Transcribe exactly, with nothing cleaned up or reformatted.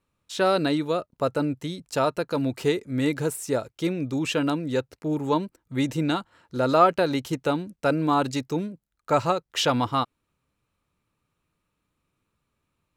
ಶ ನೈವ ಪತನ್ತಿ ಚಾತಕಮುಖೇ ಮೇಘಸ್ಯ ಕಿಂ ದೂಷಣಂ ಯತ್ಪೂರ್ವಂ ವಿಧಿನಾ ಲಲಾಟಲಿಖಿತಂ ತನ್ಮಾರ್ಜಿತುಂ ಕಃ ಕ್ಷಮಃ।